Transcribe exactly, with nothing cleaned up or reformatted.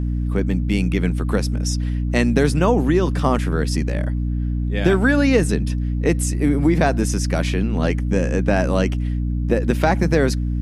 equipment being given for Christmas. And there's no real controversy there. Yeah. There really isn't. It's we've had this discussion, like the that like the the fact that there is